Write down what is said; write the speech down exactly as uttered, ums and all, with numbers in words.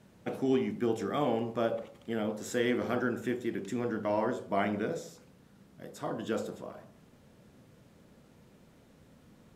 Cool, you build your own, but you know, to save one hundred fifty to two hundred dollars buying this, it's hard to justify.